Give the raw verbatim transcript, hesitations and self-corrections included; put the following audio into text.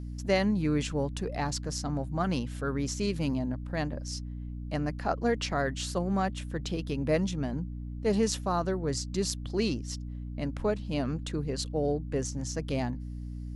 It's then usual to ask a sum of money for receiving an apprentice, and the cutler charged so much for taking Benjamin that his father was displeased and put him to his old business again.